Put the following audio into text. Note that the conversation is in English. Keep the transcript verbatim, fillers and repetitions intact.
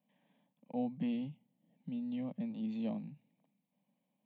Obey Mimeo and Ezion